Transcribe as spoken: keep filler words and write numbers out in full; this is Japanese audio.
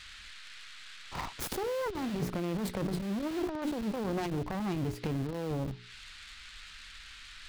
そうなんですかね。確か私日本の話ほとんどないんでわからないんですけれど、